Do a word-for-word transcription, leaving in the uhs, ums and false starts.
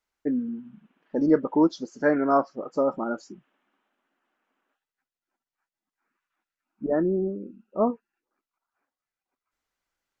ال- خليني ابقى كوتش، بس فاهم ان انا اعرف اتصرف مع نفسي. يعني اه